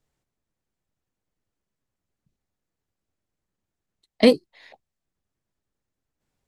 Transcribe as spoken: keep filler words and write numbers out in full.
哎，